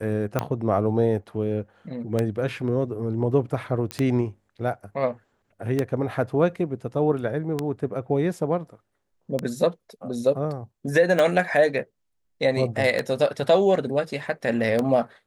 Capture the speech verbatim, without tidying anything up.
آآ تاخد معلومات و إمم. وما يبقاش الموض الموضوع بتاعها روتيني، لأ، آه. هي كمان هتواكب التطور العلمي وتبقى كويسة برضك. ما بالضبط، أ بالضبط. آه. زائد أنا أقول لك حاجة، يعني اتفضل. آآ التط التطور دلوقتي حتى اللي هم